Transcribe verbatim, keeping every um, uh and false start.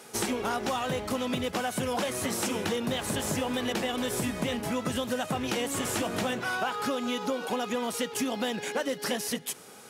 Avoir l'économie n'est pas la seule en récession. Les mères se surmènent, les pères ne subviennent plus aux besoins de la famille et se surprennent à cogner donc quand la violence est urbaine. La détresse est